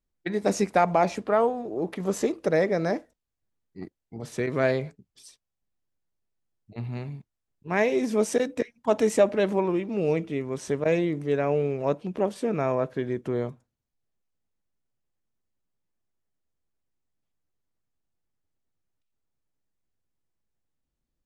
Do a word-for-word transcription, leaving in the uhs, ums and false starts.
Ele tá assim que tá abaixo para o, o que você entrega, né? Você vai. Uhum. Mas você tem potencial para evoluir muito e você vai virar um ótimo profissional, acredito eu.